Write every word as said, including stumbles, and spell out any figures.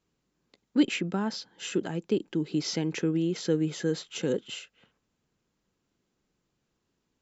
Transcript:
which bus should I take to His Sanctuary Services Church